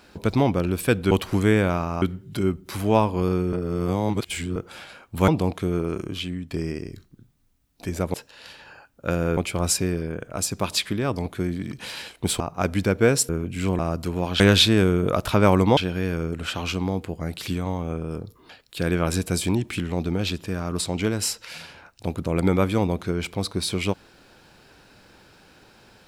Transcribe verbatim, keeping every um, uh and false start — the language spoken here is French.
Complètement, bah, le fait de retrouver à de, de pouvoir euh, je, voilà, donc euh, j'ai eu des des aventures euh, aventures assez assez particulières. Donc euh, je me suis à Budapest euh, du jour là devoir voyager euh, à travers le Mans, gérer euh, le chargement pour un client euh, qui allait vers les États-Unis, puis le lendemain j'étais à Los Angeles, donc dans le même avion. Donc euh, je pense que ce genre